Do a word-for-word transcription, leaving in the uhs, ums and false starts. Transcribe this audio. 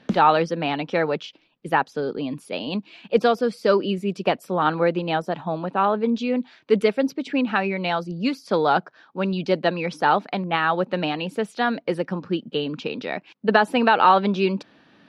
dollars a manicure, which is absolutely insane. It's also so easy to get salon-worthy nails at home with Olive and June. The difference between how your nails used to look when you did them yourself and now with the Mani system is a complete game changer. The best thing about Olive and June